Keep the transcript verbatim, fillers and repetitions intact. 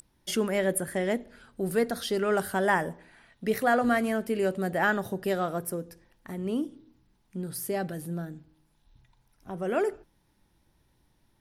שום ארץ אחרת, ובטח שלא לחלל. בכלל לא מעניין אותי להיות מדען או חוקר ארצות. אני נוסע בזמן. אבל לא